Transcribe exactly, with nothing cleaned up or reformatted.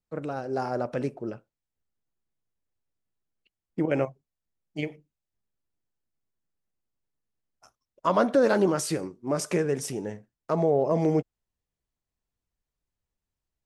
por la, la, la película. Y bueno, y amante de la animación, más que del cine. Amo, amo mucho.